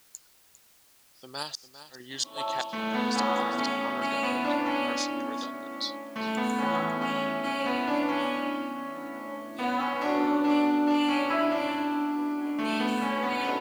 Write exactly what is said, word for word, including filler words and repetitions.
The masks are usually categorized as non-redundant or partially redundant.